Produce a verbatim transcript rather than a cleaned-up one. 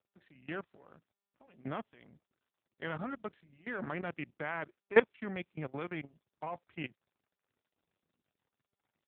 bucks a year for? Probably nothing. And a hundred bucks a year might not be bad if you're making a living off peak.